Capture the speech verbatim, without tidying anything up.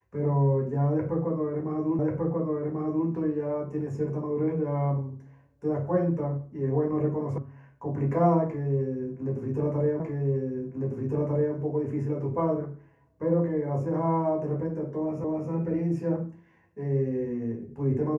pero ya después cuando eres más adulto, después cuando eres más adulto y ya tienes cierta madurez, ya te das cuenta y es bueno reconocer complicada, que le pusiste la tarea, que le pusiste la tarea un poco difícil a tus padres, pero que gracias a de repente a todas esas experiencias eh, pudiste